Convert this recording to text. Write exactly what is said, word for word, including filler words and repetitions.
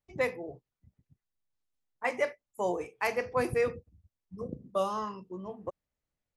pegou. Aí depois, aí depois veio no banco, no